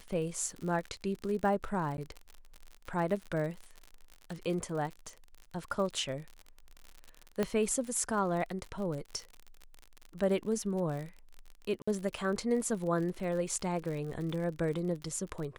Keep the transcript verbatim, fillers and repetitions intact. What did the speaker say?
face marked deeply by pride, pride of birth, of intellect, of culture, the face of a scholar and poet. But it was more. It was the countenance of one fairly staggering under a burden of disappointment.